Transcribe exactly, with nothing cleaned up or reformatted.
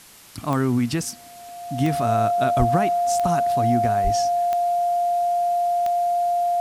or we just give a, a, a right start for you guys.